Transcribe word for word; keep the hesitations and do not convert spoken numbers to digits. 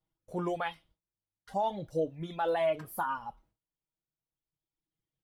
คุณรู้ไหมห้องผมมีแมลงสาบ